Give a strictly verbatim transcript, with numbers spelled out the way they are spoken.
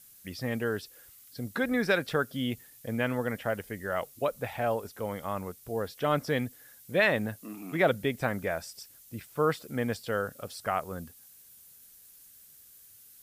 Bernie Sanders. Some good news out of Turkey, and then we're going to try to figure out what the hell is going on with Boris Johnson. Then mm-hmm. we got a big-time guest, the First Minister of Scotland.